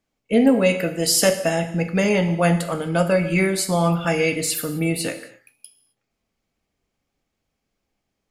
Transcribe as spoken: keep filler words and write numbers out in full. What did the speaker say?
In the wake of this setback, McMahon went on another years-long hiatus from music.